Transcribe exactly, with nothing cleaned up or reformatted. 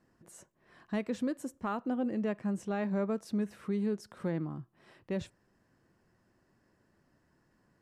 Heike Schmitz ist Partnerin in der Kanzlei Herbert Smith Freehills Kramer. Der